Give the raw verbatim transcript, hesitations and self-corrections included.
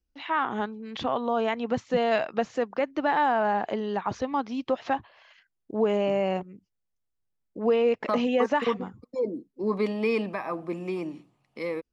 نلحقها ان شاء الله يعني. بس بس بجد بقى العاصمة دي تحفة. و طب وهي و- زحمة. وبالليل وبالليل بقى وبالليل